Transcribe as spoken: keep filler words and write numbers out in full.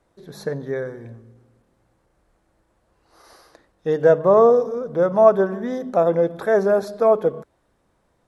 Seigneur. Et d'abord, demande-lui par une très instante